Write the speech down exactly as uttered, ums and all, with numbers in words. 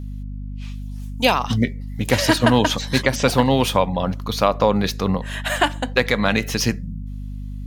Jaa. Mikäs se sun uusi, mikäs se sun uusi homma on nyt, kun sä oot onnistunut tekemään itsesi